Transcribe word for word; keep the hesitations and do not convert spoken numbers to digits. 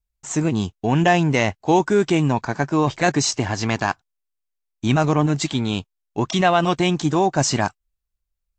すぐにオンラインで航空券の価格を比較して始めた。今頃の時期に沖縄の天気どうかしら。